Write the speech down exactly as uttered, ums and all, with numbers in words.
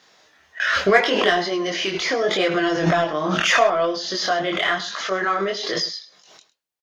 Recognizing the futility of another battle, Charles decided to ask for an armistice.